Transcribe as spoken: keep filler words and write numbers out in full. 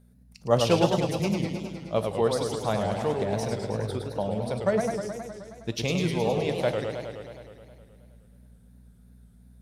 Russia will continue, of course, to supply natural gas in accordance with volumes and prices. The changes will only affect the